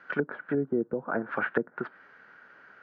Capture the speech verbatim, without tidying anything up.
Glücksspiel jedoch ein verstecktes